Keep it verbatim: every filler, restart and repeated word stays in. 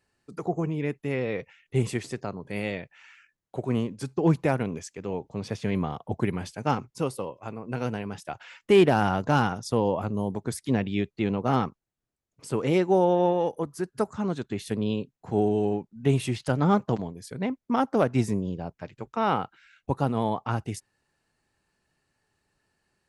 ずっとここに入れて練習してたので、ここにずっと置いてあるんですけど、この写真を今送りましたが、そうそう、あの、長くなりました。テイラーが、そう、あの、僕好きな理由っていうのが、そう、英語をずっと彼女と一緒に、こう、練習したなと思うんですよね。まあ、あとはディズニーだったりとか、他のアーティスト、